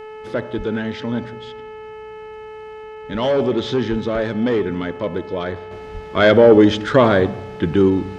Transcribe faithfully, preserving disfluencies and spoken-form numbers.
affected the national interest. In all the decisions I have made in my public life, I have always tried to do